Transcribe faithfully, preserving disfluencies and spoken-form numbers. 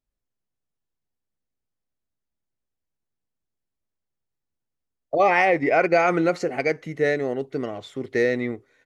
اه عادي ارجع اعمل نفس الحاجات دي تاني وانط من على السور تاني و...